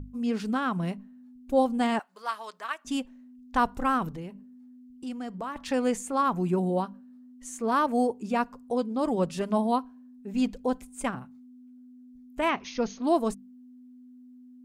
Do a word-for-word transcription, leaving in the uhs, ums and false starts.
між нами повне благодаті та правди, і ми бачили славу Його, славу як однородженого від Отця. Те, що Слово